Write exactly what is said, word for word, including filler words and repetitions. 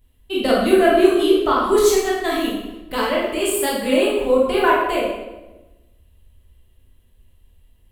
W W E पाहूच शकत नाही कारण ते सगळे खोटे वाटते.